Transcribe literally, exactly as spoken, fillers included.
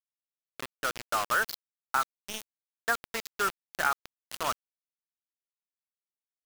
thirty dollars ang ilang reserve sa application.